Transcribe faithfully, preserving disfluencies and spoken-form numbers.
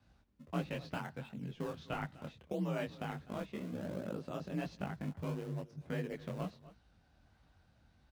Als jij staakt, als je in de zorg staakt, als je het onderwijs staakt, als je in de, als, als N S staakt, en ik geloof dat wat verleden week zo was.